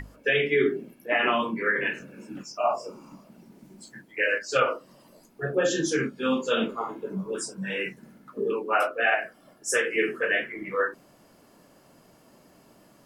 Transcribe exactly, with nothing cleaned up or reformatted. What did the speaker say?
Thank you, panel. Very nice. This is awesome. It's good together. So my question sort of builds on a comment that Melissa made a little while back. This idea of connecting the org